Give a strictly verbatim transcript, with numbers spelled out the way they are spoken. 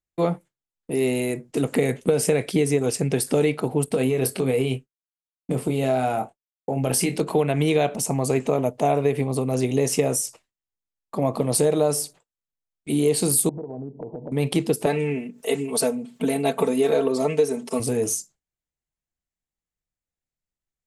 Eh, de lo que puedo hacer aquí es ir al centro histórico. Justo ayer estuve ahí. Me fui a un barcito con una amiga, pasamos ahí toda la tarde, fuimos a unas iglesias, como a conocerlas. Y eso es súper bonito. O sea, también Quito está en, en, o sea, en plena cordillera de los Andes, entonces